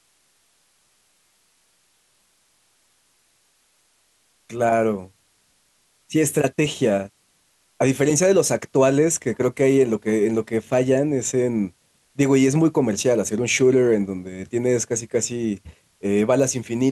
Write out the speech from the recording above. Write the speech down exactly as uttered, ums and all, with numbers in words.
Claro. Sí, estrategia. A diferencia de los actuales, que creo que hay en lo que, en lo que fallan es en, digo, y es muy comercial, hacer un shooter en donde tienes casi casi eh, balas infinitas